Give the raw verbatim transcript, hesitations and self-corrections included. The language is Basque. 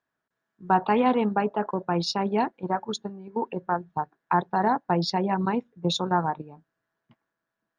Batailaren baitako paisaia erakusten digu epaltzak, hartara paisaia maiz desolagarria.